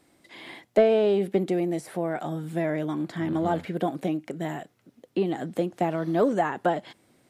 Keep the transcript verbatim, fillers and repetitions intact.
They've been doing this for a very long time. Mm-hmm. A lot of people don't think that, you know, think that or know that, but